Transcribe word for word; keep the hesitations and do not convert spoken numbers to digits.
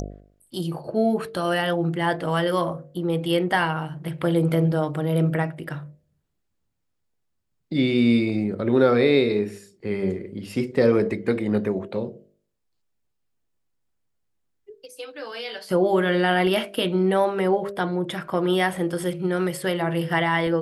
y justo veo algún plato o algo y me tienta, después lo intento poner en práctica. ¿Y alguna vez eh, hiciste algo de TikTok y no te gustó? Que siempre voy a lo seguro, la realidad es que no me gustan muchas comidas, entonces no me suelo arriesgar a algo